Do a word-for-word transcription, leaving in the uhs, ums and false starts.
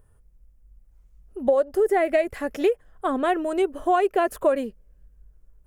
বদ্ধ জায়গায় থাকলে আমার মনে ভয় কাজ করে।